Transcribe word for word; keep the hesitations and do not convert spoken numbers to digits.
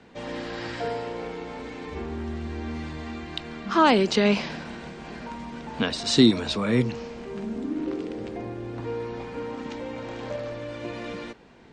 Hi, A J. Nice to see you, Miss Wade.